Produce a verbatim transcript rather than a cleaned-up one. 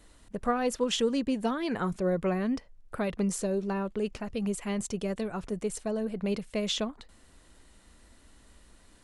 "The prize will surely be thine, Arthur O'Bland," cried Monceux loudly, clapping his hands together after this fellow had made a fair shot.